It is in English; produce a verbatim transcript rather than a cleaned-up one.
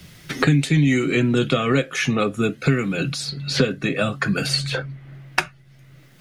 "Continue in the direction of the pyramids," said the alchemist.